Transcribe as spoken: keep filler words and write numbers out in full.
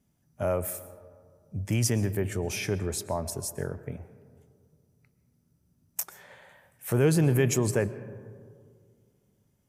of these individuals should respond to this therapy. For those individuals that